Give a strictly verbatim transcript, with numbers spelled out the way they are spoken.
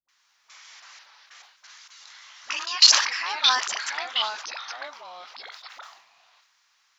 Конечно, какая молодец.